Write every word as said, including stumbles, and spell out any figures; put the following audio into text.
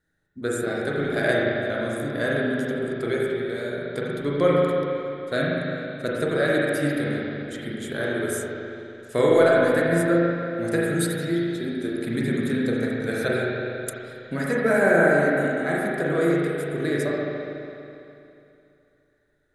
بس هتاكل اقل، فاهم قصدي؟ اقل من انت تاكل في الطبيعي، في ال- انت كنت بتبلك، فاهم؟ فانت تاكل اقل بكتير كمان، مش ك- مش اقل بس. فهو لا، محتاج نسبه، ومحتاج فلوس كتير عشان انت كميه البروتين اللي انت محتاج تدخلها، ومحتاج بقى، يعني عارف انت اللي هو ايه، انت في كليه صح؟